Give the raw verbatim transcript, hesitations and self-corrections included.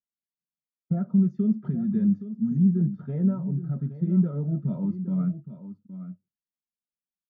Herr Kommissionspräsident, Sie sind Trainer und Kapitän der Europaauswahl.